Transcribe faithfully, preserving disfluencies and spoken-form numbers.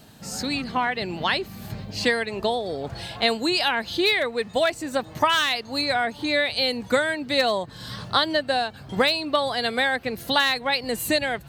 Sweetheart and wife, Sheridan Gold. And we are here with Voices of Pride. We are here in Guerneville under the rainbow and American flag right in the center of